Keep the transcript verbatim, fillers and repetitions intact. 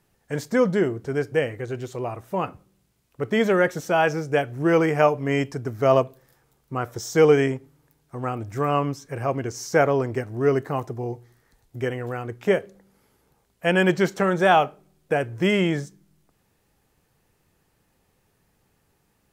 and still do to this day because they're just a lot of fun. But these are exercises that really helped me to develop my facility around the drums. It helped me to settle and get really comfortable getting around the kit. And then it just turns out that these